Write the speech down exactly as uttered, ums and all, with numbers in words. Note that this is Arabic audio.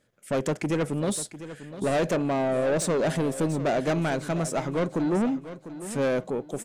فايتات كتيرة في النص لغاية اما وصلوا لاخر الفيلم بقى جمع الخمس احجار كلهم في